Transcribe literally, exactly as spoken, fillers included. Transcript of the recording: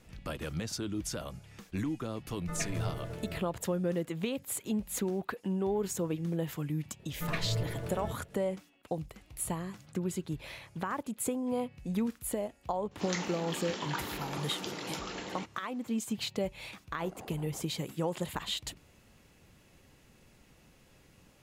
bei der Messe Luzern. luga punkt c h. In knapp zwei Monaten wird es in Zug nur so wimmeln von Leuten in festlichen Trachten und Zehntausende werden singen, jutzen, Alphorn blasen und Fahnen schwingen. Am einunddreissigsten eidgenössischen Jodlerfest.